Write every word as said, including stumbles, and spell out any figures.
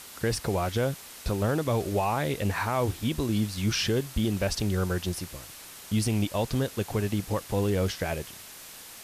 Chris Kawaja, to learn about why and how he believes you should be investing your emergency fund using the Ultimate Liquidity Portfolio strategy.